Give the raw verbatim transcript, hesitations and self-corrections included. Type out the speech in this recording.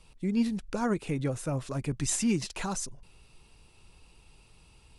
You needn't barricade yourself like a besieged castle.